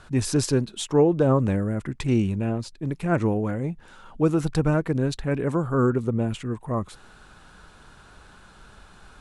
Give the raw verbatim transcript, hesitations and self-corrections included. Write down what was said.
The assistant strolled down there after tea and asked in a casual way whether the tobacconist had ever heard of the Master of Crocs.